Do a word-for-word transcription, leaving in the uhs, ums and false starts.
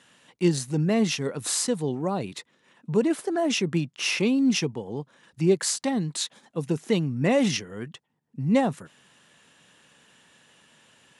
is the measure of civil right, but if the measure be changeable, the extent of the thing measured never.